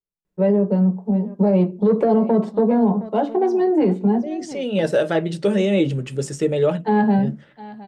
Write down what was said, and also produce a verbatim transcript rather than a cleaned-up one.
Vai jogando com. Vai lutando contra os Pokémon. Eu acho que é mais ou menos isso, né? Sim, sim, essa vibe de torneio mesmo, de você ser melhor, né? Aham.